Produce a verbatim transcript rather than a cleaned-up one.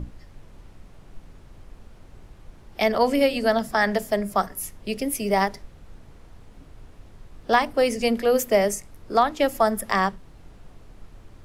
And over here you're gonna find different fonts. You can see that. Likewise, you can close this, launch your Fonts app,